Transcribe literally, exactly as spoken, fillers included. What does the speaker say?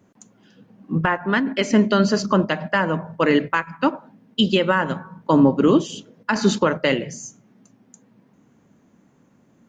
Batman es entonces contactado por el Pacto y llevado, como Bruce, a sus cuarteles.